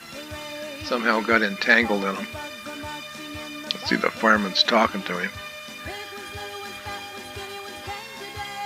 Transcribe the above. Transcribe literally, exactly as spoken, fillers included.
somehow got entangled in them. Let's see, the fireman's talking to him.